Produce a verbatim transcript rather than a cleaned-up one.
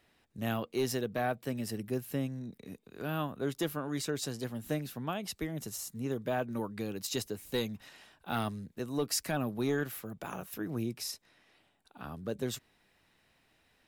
Now, is it a bad thing? Is it a good thing? Well, there's different research says different things. From my experience, it's neither bad nor good. It's just a thing. Um, it looks kind of weird for about three weeks, um, but there's